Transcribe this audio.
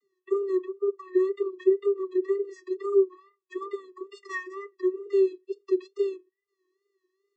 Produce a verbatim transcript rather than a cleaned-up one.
どんなとこからと聞いたことないですけど、ちょうどこっちからなと思って行ってきて、